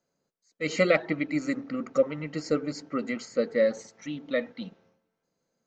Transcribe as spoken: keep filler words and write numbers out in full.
Special activities include community service projects such as tree planting.